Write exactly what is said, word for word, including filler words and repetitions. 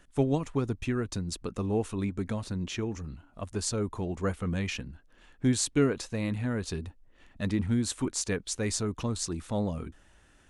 For what were the Puritans but the lawfully begotten children of the so-called Reformation, whose spirit they inherited, and in whose footsteps they so closely followed?